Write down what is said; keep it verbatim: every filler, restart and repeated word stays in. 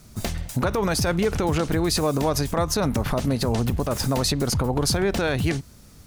Готовность объекта уже превысила двадцать процентов, отметил депутат Новосибирского горсовета Евгений